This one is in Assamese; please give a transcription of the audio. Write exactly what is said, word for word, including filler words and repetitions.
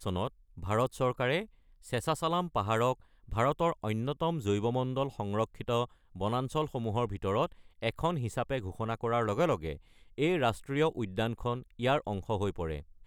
চনত ভাৰত চৰকাৰে শেচাছালাম পাহাৰক ভাৰতৰ অন্যতম জৈৱমণ্ডল সংৰক্ষিত বনাঞ্চলসমূহৰ ভিতৰত এখন হিচাপে ঘোষণা কৰাৰ লগে লগে এই ৰাষ্ট্ৰীয় উদ্যানখন ইয়াৰ অংশ হৈ পৰে।